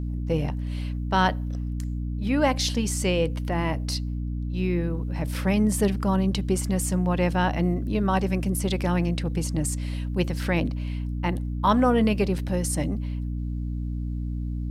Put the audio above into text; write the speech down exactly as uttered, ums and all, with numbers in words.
there. But you actually said that you have friends that have gone into business and whatever, and you might even consider going into a business with a friend. And I'm not a negative person,